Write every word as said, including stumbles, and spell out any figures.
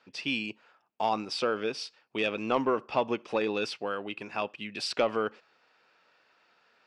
T on the service. We have a number of public playlists where we can help you discover